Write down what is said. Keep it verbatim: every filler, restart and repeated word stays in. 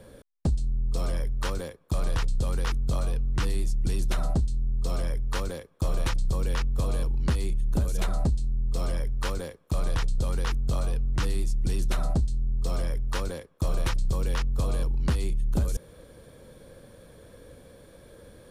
Go that, go that, go that, go that, go that, please, please don't. Go that, go that, go that, go that, go that with me, go that. Go that, go that, go that, go that, go that, please, please don't. Go that, go that, go that, go that, go that with me, go that.